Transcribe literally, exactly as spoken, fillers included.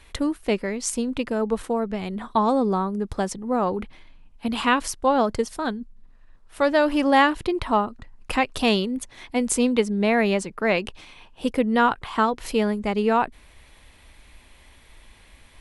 Two figures seemed to go before Ben all along the pleasant road, and half spoiled his fun. For though he laughed and talked, cut canes, and seemed as merry as a grig, he could not help feeling that he ought